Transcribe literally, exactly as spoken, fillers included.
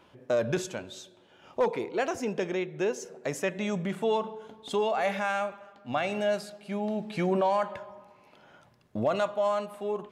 uh, distance. Okay, let us integrate this. I said to you before, so I have minus q q naught one upon four